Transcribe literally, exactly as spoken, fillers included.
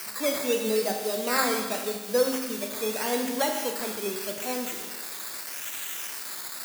Because you had made up your mind that with those convictions I am dreadful company for Pansy.